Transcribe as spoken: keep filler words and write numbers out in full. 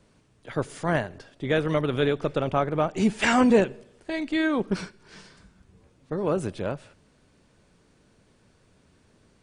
her friend. Do you guys remember the video clip that I'm talking about? He found it. Thank you. Where was it, Jeff?